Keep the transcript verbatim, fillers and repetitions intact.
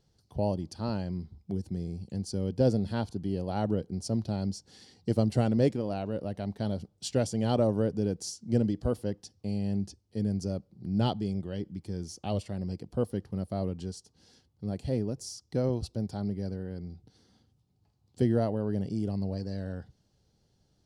quality time with me. And so it doesn't have to be elaborate. And sometimes if I'm trying to make it elaborate, like I'm kind of stressing out over it, that it's going to be perfect, and it ends up not being great because I was trying to make it perfect, when if I would have just been like, hey, let's go spend time together and figure out where we're going to eat on the way there.